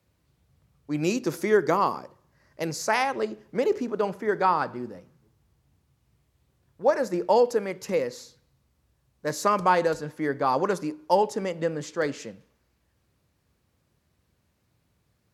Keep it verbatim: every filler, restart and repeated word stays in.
We need to fear God. And sadly, many people don't fear God, do they? What is the ultimate test that somebody doesn't fear God? What is the ultimate demonstration?